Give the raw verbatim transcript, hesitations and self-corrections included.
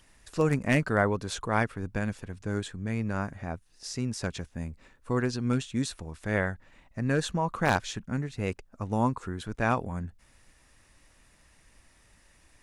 Floating anchor I will describe for the benefit of those who may not have seen such a thing, for it is a most useful affair, and no small craft should undertake a long cruise without one.